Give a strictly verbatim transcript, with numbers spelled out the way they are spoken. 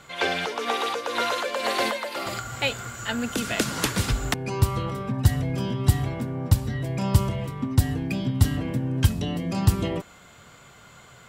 Hey, I'm Mickey Beck.